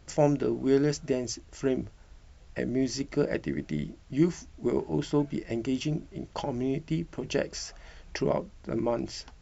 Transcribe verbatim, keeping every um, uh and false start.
from the various dance films and musical activities, youths will also be engaging in community projects throughout the month